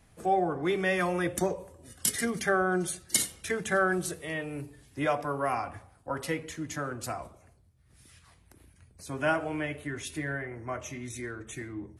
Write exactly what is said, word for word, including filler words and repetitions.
Forward, we may only put two turns, two turns in the upper rod, or take two turns out. So that will make your steering much easier to